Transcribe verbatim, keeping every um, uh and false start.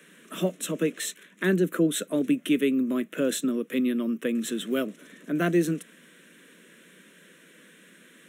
hot topics, and of course I'll be giving my personal opinion on things as well. And that isn't